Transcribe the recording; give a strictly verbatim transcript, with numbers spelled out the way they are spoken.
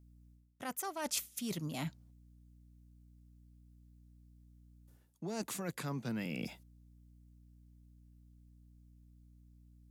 Pracować w firmie. Work for a company.